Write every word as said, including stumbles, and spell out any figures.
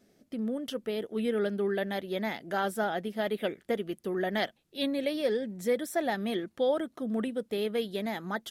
மூன்று பேர் உயிரிழந்துள்ளனர் என காசா அதிகாரிகள் தெரிவித்துள்ளனர். இந்நிலையில் ஜெருசலமில் போருக்கு முடிவு தேவை என மற்ற